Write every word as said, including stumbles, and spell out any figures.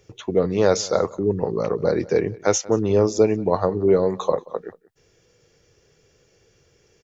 طولانی از سرکوب و نوبرابری داریم، پس ما نیاز داریم با هم روی آن کار کنیم.